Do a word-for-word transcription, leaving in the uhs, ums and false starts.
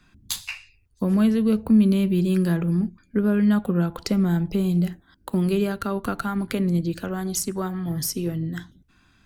Omwezi gw'ekkumi n'ebiri nga lumu luba lunaku lwa kutema mpenda ku ngeri akawuka ka mukenenya gye kalwanyisibwamu mu nsi yonna.